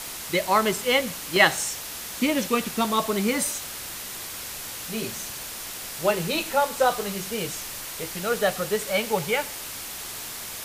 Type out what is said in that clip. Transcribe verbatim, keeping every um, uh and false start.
The arm is in. Yes. Peter is going to come up on his knees. When he comes up on his knees, if you notice that from this angle here,